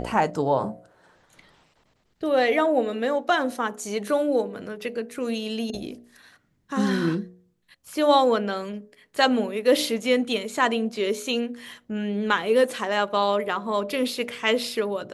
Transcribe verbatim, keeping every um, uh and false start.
太多。对，让我们没有办法集中我们的这个注意力啊。嗯。希望我能在某一个时间点下定决心，嗯，买一个材料包，然后正式开始我的。